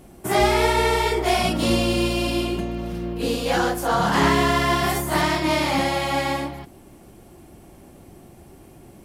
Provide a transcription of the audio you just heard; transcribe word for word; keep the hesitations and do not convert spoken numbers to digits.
زندگی بیا تا